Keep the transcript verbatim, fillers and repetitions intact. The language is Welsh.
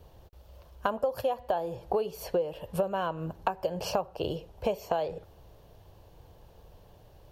Amgylchiadau, gweithwyr, fy mam ac yn llogi, pethau.